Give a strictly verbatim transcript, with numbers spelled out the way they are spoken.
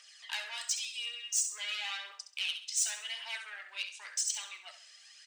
I want to use layout eight, so I'm going to hover and wait for it to tell me what